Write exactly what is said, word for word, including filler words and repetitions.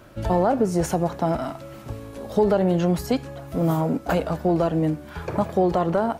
Балалар бізде сабақта қолдарымен жұмыс істейді. Мына қолдарымен. Мына қолдарда